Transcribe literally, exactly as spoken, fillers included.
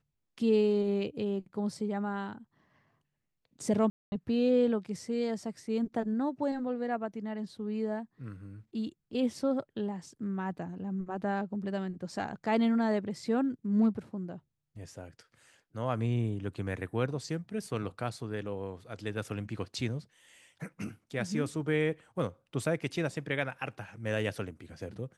que, eh, ¿cómo se llama? Se rompe el pie, lo que sea, se accidentan, no pueden volver a patinar en su vida Ujú. y eso las mata, las mata completamente. O sea, caen en una depresión muy profunda. Exacto. No, a mí lo que me recuerdo siempre son los casos de los atletas olímpicos chinos, que ha sido Ujú. súper... Bueno, tú sabes que China siempre gana hartas medallas olímpicas, ¿cierto?